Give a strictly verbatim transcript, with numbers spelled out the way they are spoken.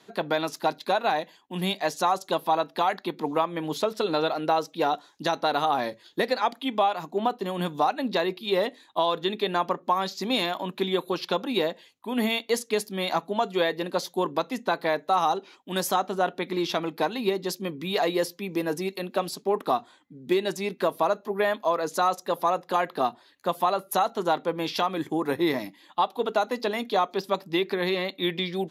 का बैलेंस खर्च कर रहा है उन्हें एहसास कफालत कार्ड के प्रोग्राम में मुसलसल नजरअंदाज किया जाता रहा है। लेकिन अब की बार हुकूमत ने उन्हें वार्निंग जारी की है और जिनके नाम पर पांच सिमें हैं उनके लिए खुशखबरी है कि उन्हें इस किस्त में हुकूमत जो है जिनका स्कोर बत्तीस तक है ताहाल उन्हें सात हजार रुपए के लिए शामिल कर ली है, जिसमें B I S P Benazir income support का बेनजीर कफालत प्रोग्राम और एहसास कफालत कार्ड का कफालत सात हजार रुपए में शामिल हो रहे हैं। आपको बताते चलें कि आप इस वक्त देख रहे हैं ई डी यू